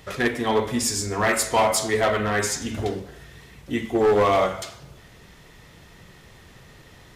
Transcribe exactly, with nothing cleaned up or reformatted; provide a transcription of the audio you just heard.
Connecting all the pieces in the right spot so we have a nice equal, equal uh,